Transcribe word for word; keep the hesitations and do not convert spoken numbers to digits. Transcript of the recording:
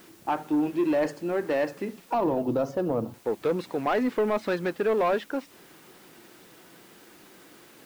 atuam de leste e nordeste ao longo da semana. Voltamos com mais informações meteorológicas